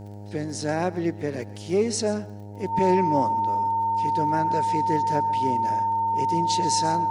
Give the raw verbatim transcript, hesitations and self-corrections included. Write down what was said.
pensabili per la Chiesa e per il mondo, che domanda fedeltà piena ed incessante